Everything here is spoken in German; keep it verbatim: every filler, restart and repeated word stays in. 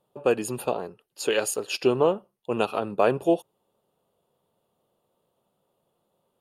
bei diesem Verein, zuerst als Stürmer und nach einem Beinbruch